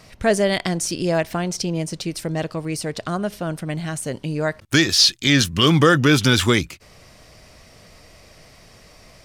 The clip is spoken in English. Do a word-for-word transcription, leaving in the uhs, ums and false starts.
president and C E O at Feinstein Institutes for Medical Research, on the phone from Manhasset, New York. This is Bloomberg Business Week.